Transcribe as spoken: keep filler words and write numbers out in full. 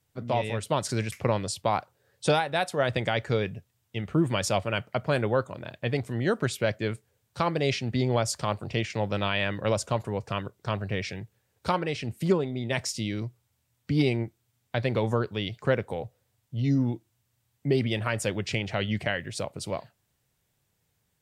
a thoughtful yeah, yeah. response because they're just put on the spot. So that, that's where I think I could improve myself, and I, I plan to work on that. I think from your perspective, combination being less confrontational than I am, or less comfortable with com- confrontation, combination feeling me next to you, being, I think, overtly critical, you maybe in hindsight would change how you carried yourself as well.